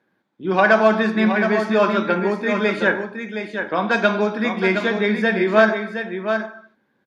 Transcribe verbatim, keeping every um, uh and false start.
You heard about this name previously also, Gangotri Glacier. From the Gangotri Glacier, there is a river, there is a river